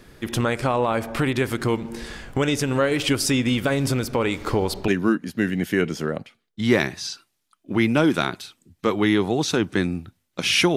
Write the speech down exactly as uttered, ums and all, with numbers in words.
To make our life pretty difficult. When he's enraged, you'll see the veins on his body cause bleed. Root is moving the fielders around. Yes, we know that, but we have also been assured